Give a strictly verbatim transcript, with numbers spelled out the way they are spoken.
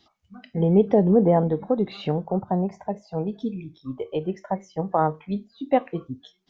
Les méthodes modernes de production comprennent l'extraction liquide-liquide et d'extraction par un fluide supercritique.